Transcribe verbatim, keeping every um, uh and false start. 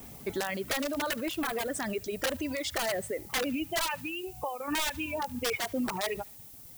भेटला आणि त्याने तुम्हाला विश मागायला सांगितली तर ती विश काय असेल? पहिली तर आधी कोरोना आधी ह्या देशातून बाहेर